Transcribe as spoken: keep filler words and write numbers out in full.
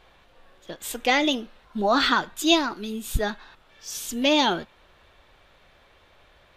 So scaling 磨好酱 means uh, smelled.